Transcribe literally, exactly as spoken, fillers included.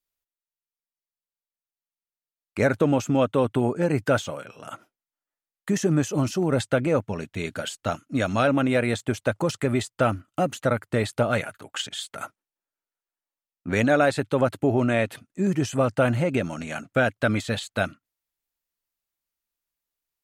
Kertomus muotoutuu eri tasoilla. Kysymys on suuresta geopolitiikasta ja maailmanjärjestystä koskevista abstrakteista ajatuksista. Venäläiset ovat puhuneet Yhdysvaltain hegemonian päättämisestä,